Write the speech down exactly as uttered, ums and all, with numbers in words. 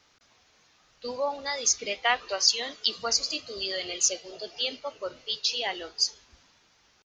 Tuvo una discreta actuación y fue sustituido en el segundo tiempo por Pichi Alonso.